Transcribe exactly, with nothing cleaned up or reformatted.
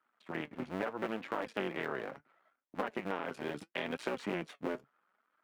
street who's never been in tri-state area recognizes and associates with